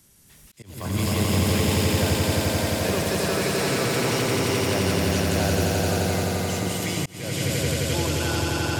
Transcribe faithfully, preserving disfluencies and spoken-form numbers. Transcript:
En familia y en tranquilidad, pero usted sabe que nosotros somos gana musical, sus fincas, su persona,